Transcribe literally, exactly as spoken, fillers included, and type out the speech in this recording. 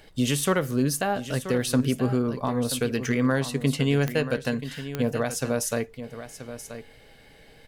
you just sort of lose that. Like there are some people that. who like, almost are the dreamers who continue with it, but then you know the rest of us like you know the rest of us like